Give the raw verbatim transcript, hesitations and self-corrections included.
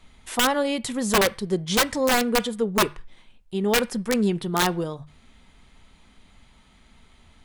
finally to resort to the gentle language of the whip in order to bring him to my will.